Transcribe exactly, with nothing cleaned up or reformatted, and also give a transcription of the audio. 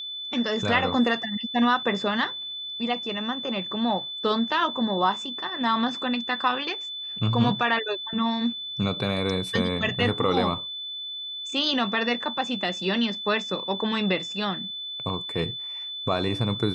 Entonces, claro, Claro. contratan a esta nueva persona y la quieren mantener como tonta o como básica, nada más conecta cables, como Ujú. para luego no, No tener pues, no ese, ese perder como, problema. sí, no perder capacitación y esfuerzo o como inversión. Ok. Vale, Isa, no, pues